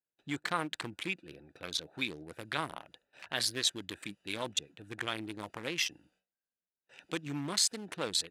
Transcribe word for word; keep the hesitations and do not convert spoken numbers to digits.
You can't completely enclose a wheel with a guard, as this would defeat the object of the grinding operation. But you must enclose it